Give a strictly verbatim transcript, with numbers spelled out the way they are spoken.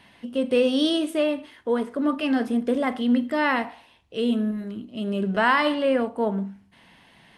que te dicen, o es como que no sientes la química en, en el baile o cómo.